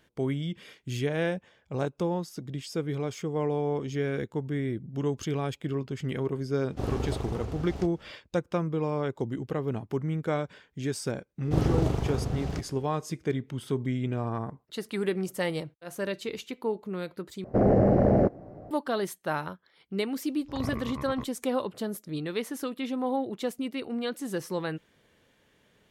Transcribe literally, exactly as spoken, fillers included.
pojí, že letos, když se vyhlašovalo, že jakoby budou přihlášky do letošní Eurovize pro Českou republiku, tak tam byla jakoby upravená podmínka, že se můžou účastnit i Slováci, který působí na české hudební scéně. Já se radši ještě kouknu, jak to přijme. Vokalista nemusí být pouze držitelem českého občanství. Nově se soutěže mohou účastnit i umělci ze Slovenska.